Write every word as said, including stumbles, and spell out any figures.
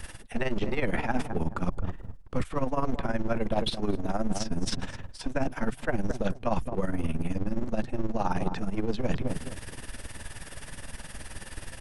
An engineer half woke up, but for a long time muttered absolute nonsense, so that our friends left off worrying him and let him lie till he was ready.